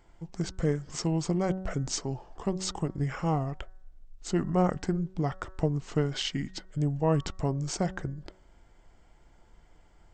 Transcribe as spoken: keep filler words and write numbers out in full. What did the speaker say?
This pencil was a lead pencil, consequently hard, so it marked in black upon the first sheet and in white upon the second.